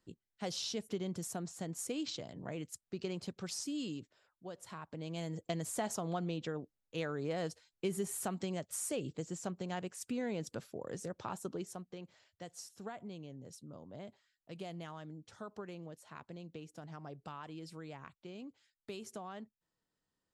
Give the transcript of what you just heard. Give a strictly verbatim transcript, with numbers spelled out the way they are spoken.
has shifted into some sensation, right? It's beginning to perceive what's happening and, and assess on one major area. Is, is this something that's safe? Is this something I've experienced before? Is there possibly something that's threatening in this moment? Again, now I'm interpreting what's happening based on how my body is reacting, based on